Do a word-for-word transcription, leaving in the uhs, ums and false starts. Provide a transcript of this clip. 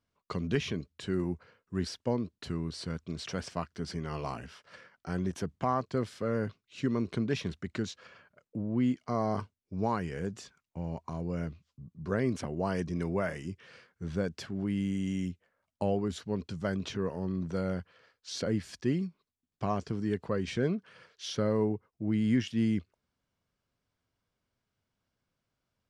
conditioned to respond to certain stress factors in our life. And it's a part of uh, human conditions because we are wired, or our brains are wired in a way that we always want to venture on the safety part of the equation. So we usually